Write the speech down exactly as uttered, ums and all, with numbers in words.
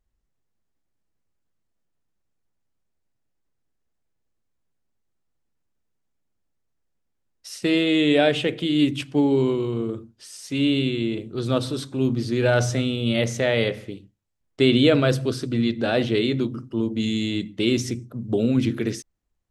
Você acha que, tipo, se os nossos clubes virassem S A F, teria mais possibilidade aí do clube ter esse boom de crescimento?